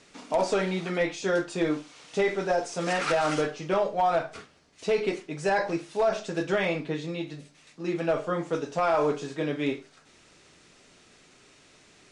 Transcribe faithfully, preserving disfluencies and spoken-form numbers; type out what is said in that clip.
Also, you need to make sure to taper that cement down, but you don't want to take it exactly flush to the drain because you need to leave enough room for the tile, which is going to be